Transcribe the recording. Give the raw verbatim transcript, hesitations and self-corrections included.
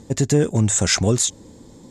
und verschmolz